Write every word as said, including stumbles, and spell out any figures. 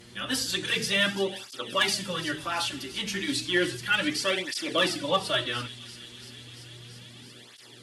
Now this is a good example of the bicycle in your classroom to introduce gears. It's kind of exciting to see a bicycle upside down.